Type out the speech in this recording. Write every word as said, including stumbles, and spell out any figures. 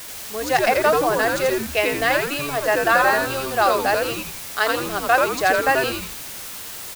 म्हज्या एका फोनाचेर केन्नाय ती म्हाज्या दारांत येवन रावताली आनी म्हाका विचारताली,